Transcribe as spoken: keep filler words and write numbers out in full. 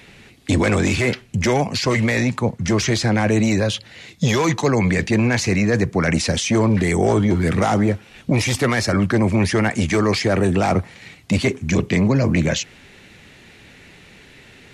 Y bueno, dije, yo soy médico, yo sé sanar heridas, y hoy Colombia tiene unas heridas de polarización, de odio, de rabia, un sistema de salud que no funciona y yo lo sé arreglar. Dije, yo tengo la obligación